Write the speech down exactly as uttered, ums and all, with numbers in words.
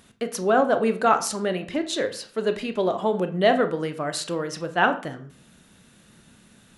It's well that we've got so many pictures, for the people at home would never believe our stories without them.